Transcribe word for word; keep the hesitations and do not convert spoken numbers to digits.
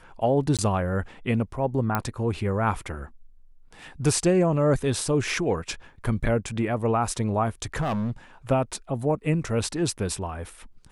all desire in a problematical hereafter. The stay on earth is so short compared to the everlasting life to come that of what interest is this life?